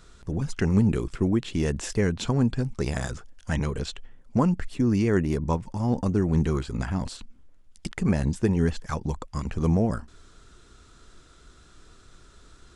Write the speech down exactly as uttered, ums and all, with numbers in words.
The western window through which he had stared so intently has, I noticed, one peculiarity above all other windows in the house. It commands the nearest outlook onto the moor.